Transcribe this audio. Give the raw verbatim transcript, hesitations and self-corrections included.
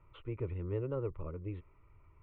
speak of him in another part of these